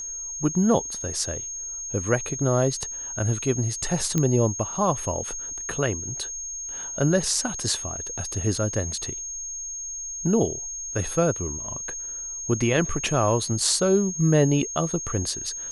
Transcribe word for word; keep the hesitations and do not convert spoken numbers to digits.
would not, they say, have recognised and have given his testimony on behalf of the claimant unless satisfied as to his identity. Nor, they further remark, would the Emperor Charles and so many other princes